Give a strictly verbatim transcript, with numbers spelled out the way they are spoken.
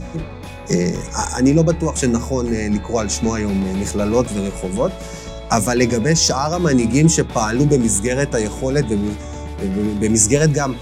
אני לא בטוח שנכון לקרוא על שמו היום מכללות ורחובות, אבל לגבי שאר המנהיגים שפעלו במסגרת היכולת ובמסגרת גם